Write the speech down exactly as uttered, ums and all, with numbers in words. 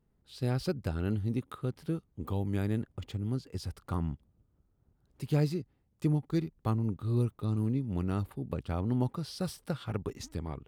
سیاست دانن ہٕندِ خٲطرٕ گوٚو میانٮ۪ن ٲچھن منز عزت کم تکیاز تمو کٔرۍ پنن غیر قانونی منافہٕ بچاونہٕ مۄکھٕ سستہٕ حربہٕ استعمال۔